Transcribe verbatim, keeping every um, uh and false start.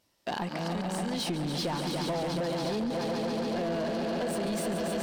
来咨询一下，我们已经呃二十一世纪